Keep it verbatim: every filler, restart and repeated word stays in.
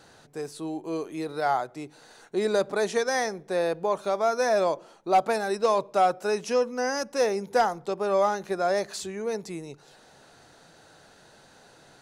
su uh, Irrati. Il precedente Borja Valero, la pena ridotta a tre giornate, intanto però anche da ex juventini